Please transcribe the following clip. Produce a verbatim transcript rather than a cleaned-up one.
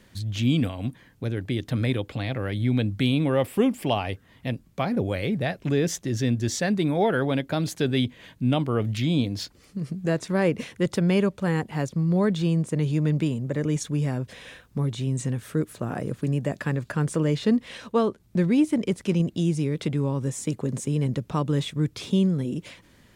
genome, whether it be a tomato plant or a human being or a fruit fly. And by the way, that list is in descending order when it comes to the number of genes. That's right. The tomato plant has more genes than a human being, but at least we have more genes than a fruit fly, if we need that kind of consolation. Well, the reason it's getting easier to do all this sequencing and to publish routinely,